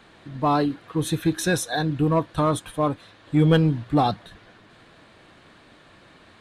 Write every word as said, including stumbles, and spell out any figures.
by crucifixes and do not thirst for human blood.